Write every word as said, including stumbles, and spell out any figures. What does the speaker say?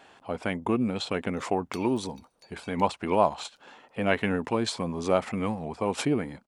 I thank goodness I can afford to lose them, if they must be lost, and I can replace them this afternoon without feeling it.